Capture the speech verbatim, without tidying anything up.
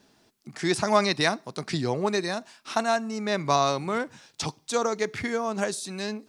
그 상황에 대한 어떤 그 영혼에 대한 하나님의 마음을 적절하게 표현할 수 있는